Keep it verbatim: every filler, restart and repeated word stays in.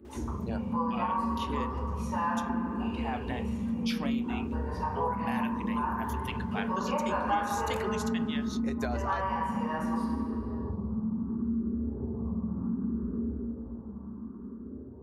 yeah. uh, kid to have that training automatically that you don't have to think about it? Does it take years? Does it take at least ten years? It does. I